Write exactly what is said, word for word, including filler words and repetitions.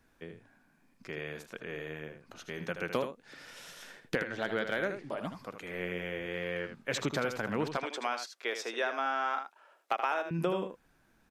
eh, que, eh, pues que interpretó, pero no es la que voy a traer hoy. Bueno, porque he escuchado esta que me gusta mucho más, que se llama Papando